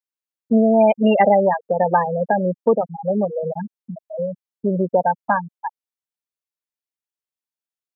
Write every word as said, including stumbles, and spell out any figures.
มีมีอะไรอยากจะระบายไหมตอนนี้พูดออกมาได้หมดเลยนะยินดีจะรับฟังค่ะ